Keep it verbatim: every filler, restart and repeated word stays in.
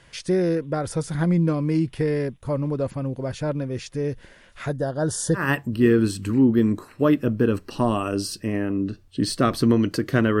شته بر اساس همین نامه‌ای که کانون مدافعان حقوق بشر نوشته حداقل سه That gives Dugin quite a bit of pause and she stops a moment to kind of